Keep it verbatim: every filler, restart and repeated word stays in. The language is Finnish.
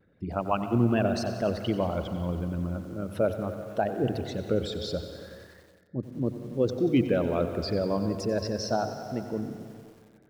ihan vaan niin numeroissa, että olisi kiva, jos me olisi enemmän First North tai yrityksiä pörssissä. Mutta mut voisi kuvitella, että siellä on itse asiassa niin kun